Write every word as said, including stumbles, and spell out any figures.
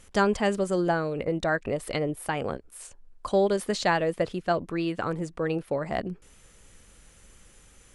Dantes was alone in darkness and in silence, cold as the shadows that he felt breathe on his burning forehead.